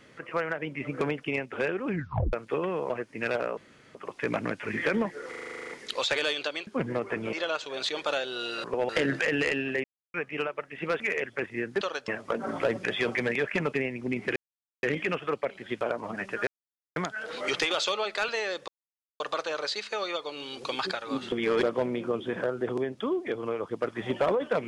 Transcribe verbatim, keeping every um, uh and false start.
Vale unas veinticinco mil quinientos euros y por tanto a destinar a otros temas nuestros internos. O sea que el ayuntamiento pues no tenía retira la subvención para el... El, el, el, el retiro la participación, que el presidente retira. La impresión que me dio es que no tenía ningún interés en que nosotros participáramos en este tema. ¿Y usted iba solo, alcalde, por parte de Recife, o iba con, con más cargos? Yo iba con mi concejal de juventud, que es uno de los que participaba, y también